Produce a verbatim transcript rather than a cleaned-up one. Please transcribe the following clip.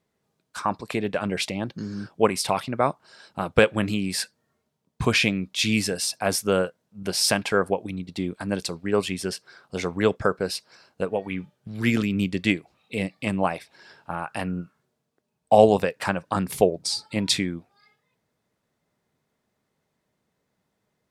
complicated to understand mm-hmm. what he's talking about. Uh, but when he's pushing Jesus as the the center of what we need to do, and that it's a real Jesus, there's a real purpose, that what we really need to do in, in life, uh, and all of it kind of unfolds into